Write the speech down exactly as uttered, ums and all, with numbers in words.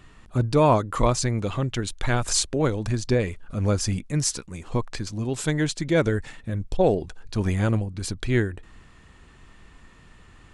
A dog crossing the hunter's path spoiled his day unless he instantly hooked his little fingers together and pulled till the animal disappeared.